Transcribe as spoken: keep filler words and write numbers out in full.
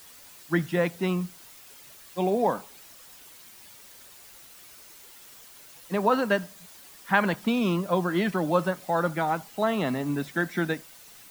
rejecting the Lord. And it wasn't that having a king over Israel wasn't part of God's plan. In the scripture that